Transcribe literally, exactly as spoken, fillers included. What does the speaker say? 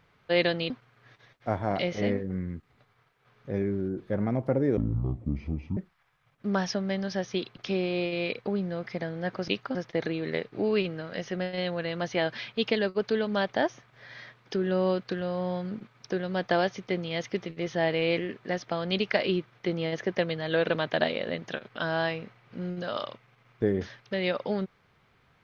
Verónica, Ajá, ese, em, el hermano perdido. más o menos así, que, uy, no, que eran una cosa, cosas terribles, uy, no, ese me demoré demasiado, y que luego tú lo matas, tú lo, tú lo, tú lo matabas y tenías que utilizar el, la espada onírica y tenías que terminarlo de rematar ahí adentro, ay, no, Sí, me dio un